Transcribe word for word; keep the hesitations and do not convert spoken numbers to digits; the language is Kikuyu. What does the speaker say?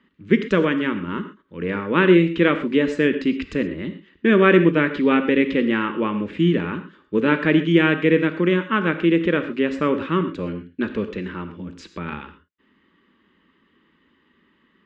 Victor Wanyama uria wari kirabu gia Celtic tene niwe wari muthaki wa mbere Kenya wa mubira guthaka ligi ya Ngeretha kuria athakire kirabu gia Southampton na Tottenham Hotspur.